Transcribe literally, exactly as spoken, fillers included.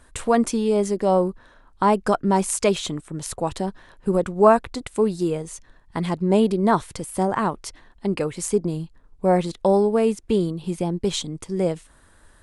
Twenty years ago, I got my station from a squatter who had worked it for years and had made enough to sell out and go to Sydney, where it had always been his ambition to live.